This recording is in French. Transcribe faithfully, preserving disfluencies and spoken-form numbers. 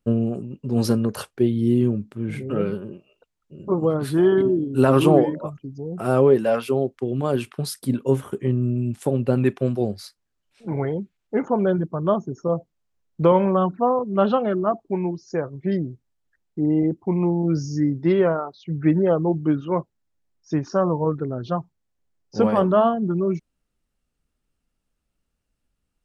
on- dans un autre pays, on peut, Oui. euh, Faut voyager, et l'argent, jouer, comme tu dis. ah ouais, l'argent, pour moi, je pense qu'il offre une forme d'indépendance. Oui. Une forme d'indépendance, c'est ça. Donc, l'enfant, l'argent est là pour nous servir et pour nous aider à subvenir à nos besoins. C'est ça le rôle de l'argent. Ouais. Cependant, de nos